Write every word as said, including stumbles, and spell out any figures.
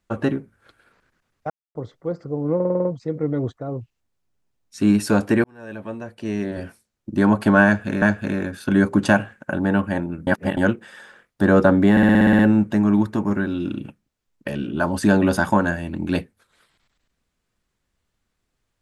Stereo. Por supuesto, como no, siempre me ha gustado. Sí, Soda Stereo es una de las bandas que, digamos que más eh, he solido escuchar, al menos en español, pero también tengo el gusto por el, el- la música anglosajona en inglés.